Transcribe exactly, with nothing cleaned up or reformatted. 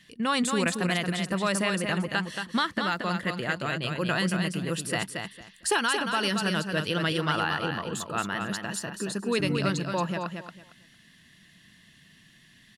Noin suuresta menetyksestä voi selvitä, mutta mahtavaa konkretiaa toi niin kuin, no ensinnäkin just se. Se on aika paljon sanottu, että ilman Jumalaa ja ilman uskoa mä en olisi tässä. Kyllä se kuitenkin on se pohja.